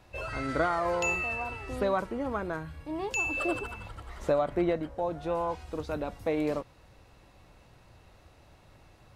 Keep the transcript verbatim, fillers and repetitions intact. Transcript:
Andrao. Sewarti. Sewartinya mana? Ini. Sewarti jadi pojok, terus ada Peir.